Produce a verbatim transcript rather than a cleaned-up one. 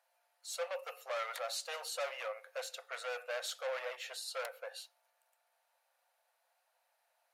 Some of the flows are still so young as to preserve their scoriaceous surface.